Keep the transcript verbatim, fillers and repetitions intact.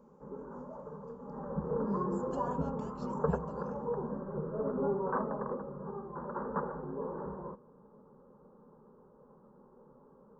Здорово, как жизнь, братуха?